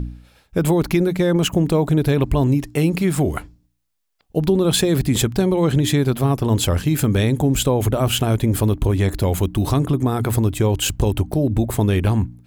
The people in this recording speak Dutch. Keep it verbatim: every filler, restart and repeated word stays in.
Het woord kinderkermis komt ook in het hele plan niet één keer voor. Op donderdag zeventien september organiseert het Waterlands Archief een bijeenkomst over de afsluiting van het project over het toegankelijk maken van het Joods protocolboek van Edam.